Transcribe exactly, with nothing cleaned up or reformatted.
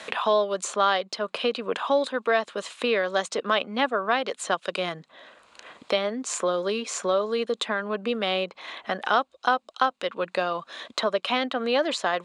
The hole would slide till Katy would hold her breath with fear lest it might never right itself again. Then, slowly, slowly the turn would be made, and up, up, up it would go, till the cant on the other side